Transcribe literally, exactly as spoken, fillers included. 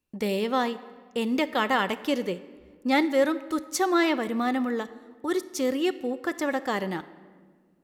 ദയവായി എന്റെ കട അടയ്ക്കരുതേ. ഞാൻ വെറും തുച്ഛമായ വരുമാനമുള്ള ഒരു ചെറിയ പൂക്കച്ചവടക്കാരനാ.